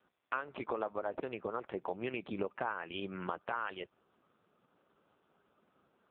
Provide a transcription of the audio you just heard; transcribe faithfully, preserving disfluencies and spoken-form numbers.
anche collaborazioni con altre community locali, Matalia